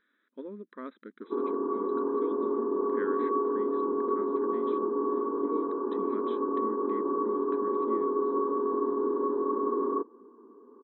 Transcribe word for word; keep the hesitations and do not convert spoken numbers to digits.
Although the prospect of such a post filled the humble parish priest with consternation, he owed too much to de Bérulle to refuse.